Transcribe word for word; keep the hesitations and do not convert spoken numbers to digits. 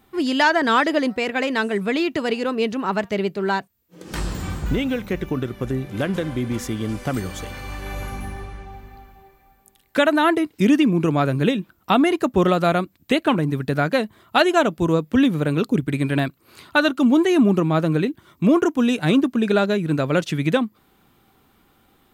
இல்லாத நாடுகளின் பெயர்களை நாங்கள் வெளியிட்டு வருகிறோம் என்றும் அவர் தெரிவித்துள்ளார். நீங்கள் கேட்டுக்கொண்டிருப்பது லண்டன் பிபிசியின் தமிழோசை. கடந்த ஆண்டின் இறுதி மூன்று மாதங்களில் அமெரிக்க பொருளாதாரம் தேக்கமடைந்து விட்டதாக அதிகாரப்பூர்வ புள்ளி விவரங்கள் குறிப்பிடுகின்றன. அதற்கு முந்தைய மூன்று மாதங்களில் மூன்று புள்ளி ஐந்து புள்ளிகளாக இருந்த வளர்ச்சி விகிதம்